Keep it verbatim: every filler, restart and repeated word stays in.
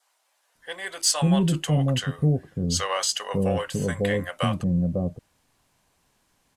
He needed someone to talk to, so as to avoid thinking about